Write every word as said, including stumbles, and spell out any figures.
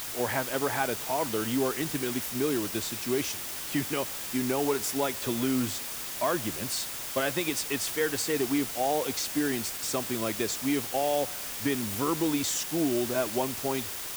or have ever had a toddler, you are intimately familiar with this situation. You know, you know what it's like to lose arguments, but I think it's it's fair to say that we have all experienced something like this. We have all been verbally schooled at one point